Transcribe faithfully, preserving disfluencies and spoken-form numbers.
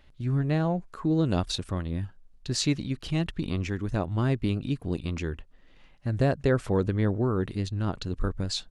You are now cool enough, Sophronia, to see that you can't be injured without my being equally injured, and that therefore the mere word is not to the purpose.